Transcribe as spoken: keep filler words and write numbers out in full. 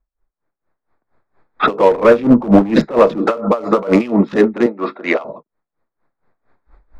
Sota el règim comunista la ciutat va esdevenir un centre industrial.